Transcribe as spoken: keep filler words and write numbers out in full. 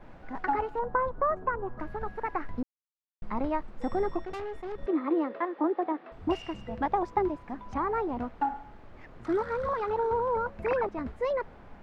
あかり先輩どうしたんですかその姿。あれや、そこの黒板にスイッチがあるやん。あ、ほんとだ。もしかしてまた押したんですか。しゃあないやろ。その反応やめろー。ついなちゃん、ついな。